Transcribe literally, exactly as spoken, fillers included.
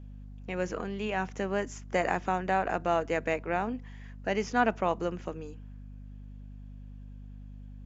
It was only afterwards that I found out about their background, but it's not a problem for me.